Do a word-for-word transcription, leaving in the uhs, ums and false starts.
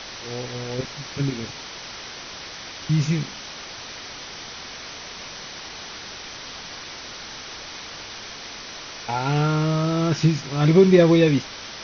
o es peligroso. Y si, ah, sí, algún día voy a visitar.